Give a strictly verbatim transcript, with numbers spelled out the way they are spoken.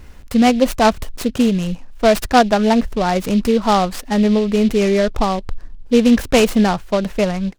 To make the stuffed zucchini, first cut them lengthwise in two halves and remove the interior pulp, leaving space enough for the filling.